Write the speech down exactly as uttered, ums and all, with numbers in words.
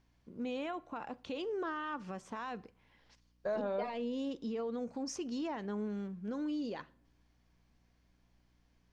meu, queimava, sabe? E Aham. daí e eu não conseguia, não, não ia.